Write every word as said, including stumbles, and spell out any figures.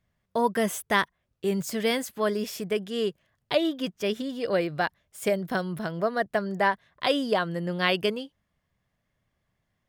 ꯑꯣꯒꯁꯠꯇ insurance ꯄꯣꯂꯤꯁꯤꯗꯒꯤ ꯑꯩꯒꯤ ꯆꯍꯤꯒꯤ ꯑꯣꯏꯕ ꯁꯦꯟꯐꯝ ꯐꯪꯕ ꯃꯇꯝꯗ ꯑꯩ ꯌꯥꯝꯅ ꯅꯨꯡꯉꯥꯏꯒꯅꯤ꯫